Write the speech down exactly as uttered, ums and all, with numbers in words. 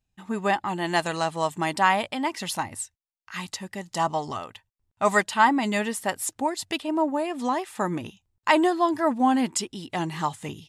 We went on another level of my diet and exercise. I took a double load. Over time, I noticed that sports became a way of life for me. I no longer wanted to eat unhealthy.